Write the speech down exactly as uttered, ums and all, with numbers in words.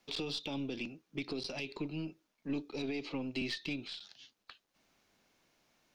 also stumbling because I couldn't look away from these things.